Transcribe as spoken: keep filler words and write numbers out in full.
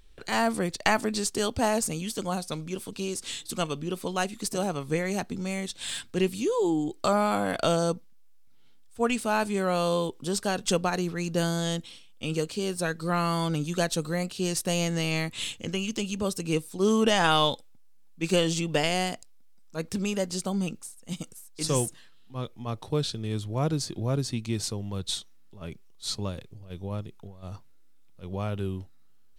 Average. Average is still passing. You still gonna have some beautiful kids. You still gonna have a beautiful life. You can still have a very happy marriage. But if you are a forty-five year old, just got your body redone, and your kids are grown, and you got your grandkids staying there, and then you think you're supposed to get flued out because you bad, like, to me that just don't make sense. It so just, my my question is, why does he, why does he get so much like slack? Like why why like why do